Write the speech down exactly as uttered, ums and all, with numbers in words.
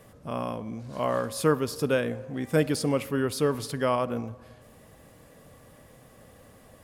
um, our service today. We thank you so much for your service to God, and